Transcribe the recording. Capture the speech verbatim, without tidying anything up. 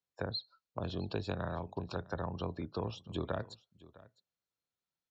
La Junta General contractarà uns auditors jurats.